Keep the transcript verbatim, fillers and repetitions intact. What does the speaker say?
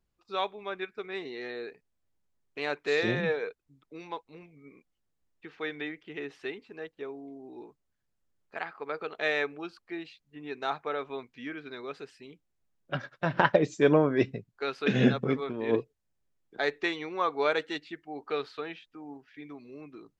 Os álbuns maneiros também. É, tem Sim. até uma, um que foi meio que recente, né? Que é o. Caraca, como é que é? o nome? É músicas de Ninar para Vampiros, um negócio assim. Esse eu não vi. Canções de Ninar para Muito Vampiros. bom. Aí tem um agora que é tipo Canções do Fim do Mundo.